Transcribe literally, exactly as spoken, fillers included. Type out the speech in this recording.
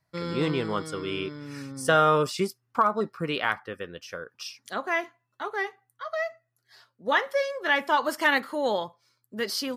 communion mm. once a week. So she's probably pretty active in the church. Okay. Okay. Okay. One thing that I thought was kind of cool that she